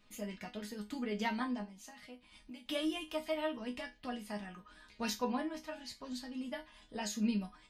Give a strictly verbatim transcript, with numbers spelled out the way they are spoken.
del catorce de octubre ya manda mensaje de que ahí hay que hacer algo, hay que actualizar algo. Pues como es nuestra responsabilidad, la asumimos.